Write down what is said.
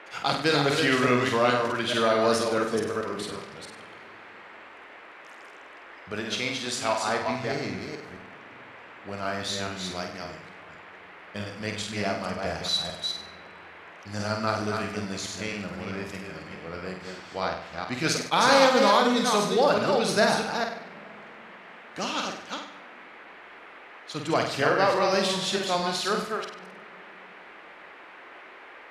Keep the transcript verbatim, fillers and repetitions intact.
I've been in a few rooms where I'm pretty sure I wasn't their favorite person. But it changes how I behave when I assume slight doubt. And it makes me at my best. And then I'm not living in this pain of what are they thinking of me? What are they? Why? Because I have an audience of one. Who is that? God. So do I care about relationships on this earth?